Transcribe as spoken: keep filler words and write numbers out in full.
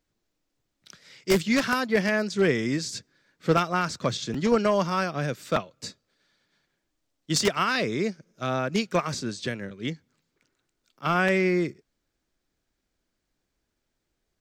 If you had your hands raised for that last question, you will know how I have felt. You see, I uh, need glasses generally. I